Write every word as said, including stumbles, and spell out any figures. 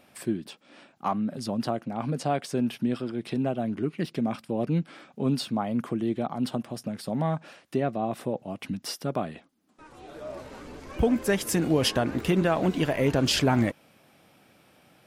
füllt. Am Sonntagnachmittag sind mehrere Kinder dann glücklich gemacht worden und mein Kollege Anton Posnack-Sommer, der war vor Ort mit dabei. Punkt sechzehn Uhr standen Kinder und ihre Eltern Schlange